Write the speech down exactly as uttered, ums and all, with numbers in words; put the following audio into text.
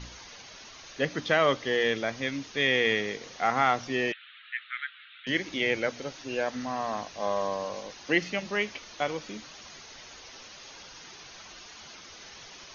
Ya he escuchado que la gente, ajá, sí, ir y el otro se llama uh, Prison Break, algo así.